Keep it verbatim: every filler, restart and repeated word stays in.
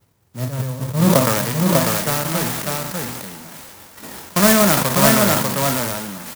メダルを取ることができることがつかついています。このようなことわざがあります。